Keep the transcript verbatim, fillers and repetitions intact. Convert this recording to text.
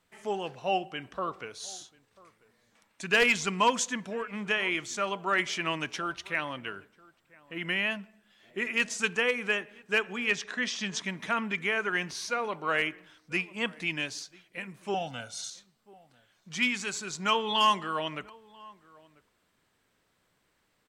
full of hope and purpose. Today is the most important day of celebration on the church calendar. Amen? It's the day that, that we as Christians can come together and celebrate the emptiness and fullness. Jesus is no longer on the